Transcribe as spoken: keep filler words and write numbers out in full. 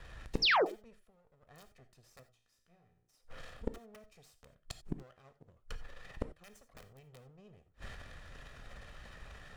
There may be before or after to such experience, no retrospect nor outlook, and consequently no meaning.